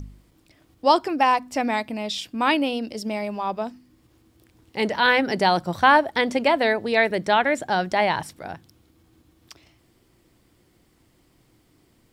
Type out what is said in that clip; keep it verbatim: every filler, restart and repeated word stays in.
Welcome back to Americanish. My name is Mariam Waba. And I'm Adela Kochab, and together we are the Daughters of Diaspora.